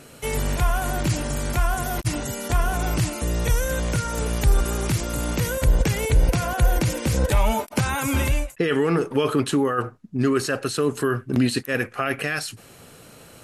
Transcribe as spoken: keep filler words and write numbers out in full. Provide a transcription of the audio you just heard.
Hey everyone, welcome to our newest episode for the Music Addict Podcast.